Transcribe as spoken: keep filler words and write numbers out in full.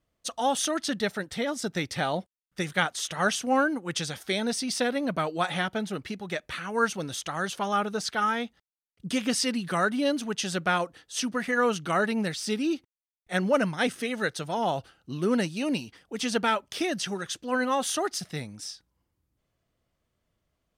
It's all sorts of different tales that they tell. They've got Starsworn, which is a fantasy setting about what happens when people get powers when the stars fall out of the sky. Giga City Guardians, which is about superheroes guarding their city. And one of my favorites of all, Luna Uni, which is about kids who are exploring all sorts of things.